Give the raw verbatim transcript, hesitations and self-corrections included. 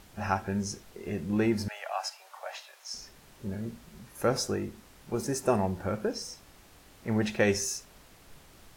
happens, it leaves me asking questions. You know, firstly, was this done on purpose? In which case,